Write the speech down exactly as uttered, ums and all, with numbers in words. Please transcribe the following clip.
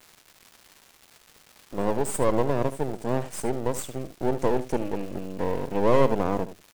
ما هو بص، يعني انا اعرفه ان طه حسين مصري، وانت قلت ال- ال- ال- الرواية بالعربي.